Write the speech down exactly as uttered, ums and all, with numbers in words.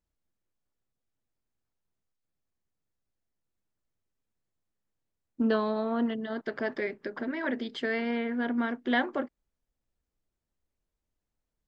No, no, no, toca, te- toca, mejor dicho, es armar plan porque